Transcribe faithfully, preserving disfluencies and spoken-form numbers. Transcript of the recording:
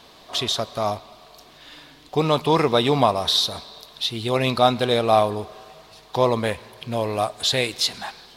kaksisataa. Kun on turva Jumalassa, Sionin kantelee laulu kolme nolla seitsemän.